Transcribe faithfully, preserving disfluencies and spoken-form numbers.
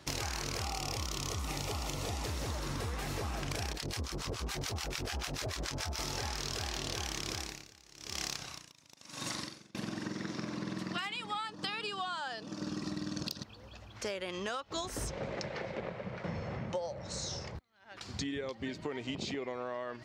twenty-one thirty-one. Data knuckles. Balls. D D L B is putting a heat shield on her arm.